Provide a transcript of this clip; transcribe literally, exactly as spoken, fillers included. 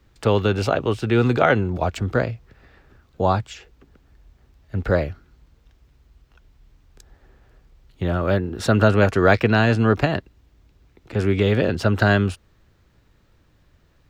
told the disciples to do in the garden. Watch and pray. Watch and pray. You know, and sometimes we have to recognize and repent because we gave in. Sometimes